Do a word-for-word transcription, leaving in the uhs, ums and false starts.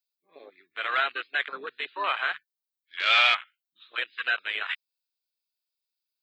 Oh, you've been around this neck of the woods before, huh? Yeah. Coincidentally, I...